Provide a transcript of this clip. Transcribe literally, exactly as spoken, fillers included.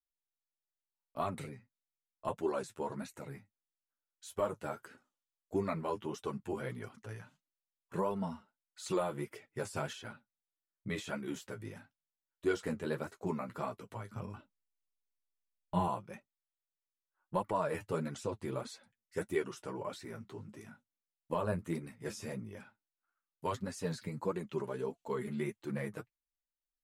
Andri, apulaispormestari. Spartak, kunnanvaltuuston puheenjohtaja. Roma, Slavik ja Sasha, Mishan ystäviä, työskentelevät kunnan kaatopaikalla. Aave, vapaaehtoinen sotilas ja tiedusteluasiantuntija. Valentin ja Senja, Vosnesenskin kodinturvajoukkoihin liittyneitä